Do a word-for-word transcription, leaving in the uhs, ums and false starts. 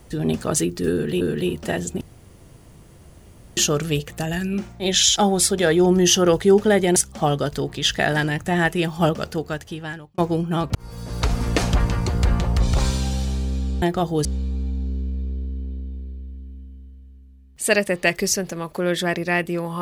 tűnik az idő létezni. Műsor végtelen, és ahhoz, hogy a jó műsorok jók legyen, hallgatók is kellenek, tehát ilyen hallgatókat kívánok magunknak. Meg ahhoz. Szeretettel köszöntöm a Kolozsvári Rádió